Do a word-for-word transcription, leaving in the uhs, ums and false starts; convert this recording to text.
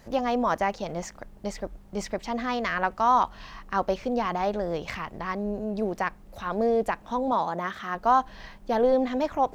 ยังไงหมอจะเขียน description ให้นะแล้วก็เอาไปขึ้นยาได้เลยค่ะด้านอยู่จากขวามือจากห้องหมอนะคะก็อย่าลืมทำให้ครบ